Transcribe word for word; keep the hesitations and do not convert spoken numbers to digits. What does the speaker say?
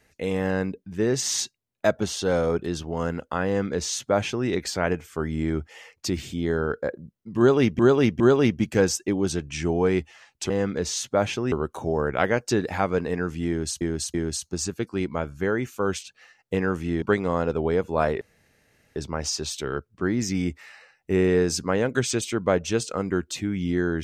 And this episode is one I am especially excited for you to hear, really, really, really, because it was a joy to him, especially to record. I got to have an interview, specifically my very first interview, bring on to the Way of Light, is my sister. Breezy is my younger sister by just under two years.